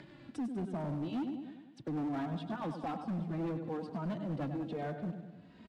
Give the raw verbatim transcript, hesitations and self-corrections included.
What does this all mean? It's bringing Irish Pals, Fox News radio correspondent and W J R